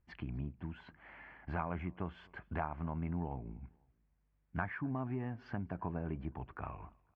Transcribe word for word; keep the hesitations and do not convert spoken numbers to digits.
mýtus, záležitost dávno minulou. Na Šumavě jsem takové lidi potkal.